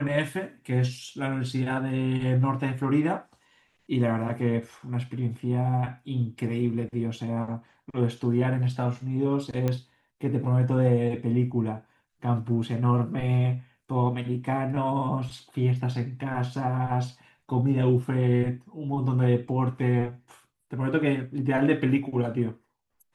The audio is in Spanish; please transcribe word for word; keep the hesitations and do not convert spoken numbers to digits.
N F, que es la Universidad de Norte de Florida, y la verdad que fue una experiencia increíble, tío. O sea, lo de estudiar en Estados Unidos es que te prometo de película. Campus enorme, todo americanos, fiestas en casas, comida buffet, un montón de deporte. Te prometo que literal de película, tío.